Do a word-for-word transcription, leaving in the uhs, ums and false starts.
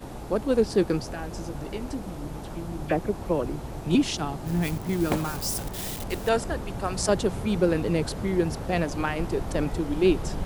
What were the circumstances of the interview between Rebecca Crawley, niece sharp, and her imperial master? It does not become such a feeble and inexperienced pen as mine to attempt to relate.